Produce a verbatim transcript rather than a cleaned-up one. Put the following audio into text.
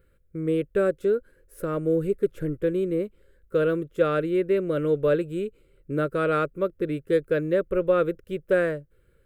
Meta च सामूहिक छंटनी ने कर्मचारियें दे मनोबल गी नकारात्मक तरीके कन्नै प्रभावत कीता ऐ।